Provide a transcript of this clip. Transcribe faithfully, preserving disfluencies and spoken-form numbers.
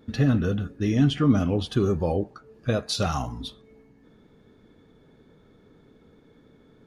intended the instrumentals to evoke pet sounds.